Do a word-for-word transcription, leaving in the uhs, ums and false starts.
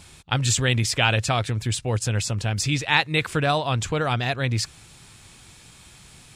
I'm just Randy Scott. I talk to him through SportsCenter sometimes. He's at Nick Friedell on Twitter. I'm at Randy Scott.